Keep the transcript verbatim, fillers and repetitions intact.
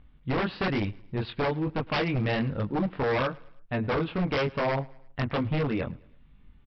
Your city is filled with the fighting men of Ulthor, and those from Gaethal, and from Helium.